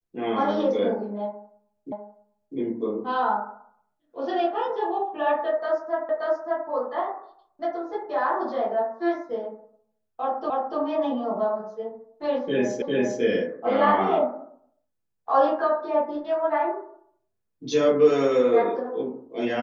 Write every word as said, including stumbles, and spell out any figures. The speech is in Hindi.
हाँ फनी वो है तो इस है। मूवी में। बिल्कुल। हाँ, उसे देखा है जब वो फ्लर्ट करता है उसके साथ बोलता है, मैं तुमसे प्यार हो जाएगा फिर से, और तुम्हें नहीं होगा मुझसे फिर फिर से। से फिर से। और याद है, हाँ। और ये कब कहती है वो लाइन? जब शायद तुम्हें, अ, याद